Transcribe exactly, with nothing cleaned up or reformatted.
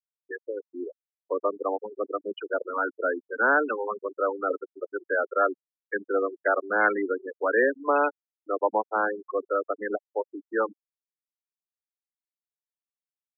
eso decida. Por lo tanto, no vamos a encontrar mucho carnaval tradicional, no vamos a encontrar una representación teatral entre Don Carnal y Doña Cuaresma, nos vamos a encontrar también la exposición